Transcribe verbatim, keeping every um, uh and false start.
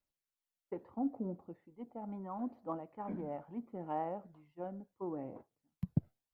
Cette rencontre fut déterminante dans la carrière littéraire du jeune poète.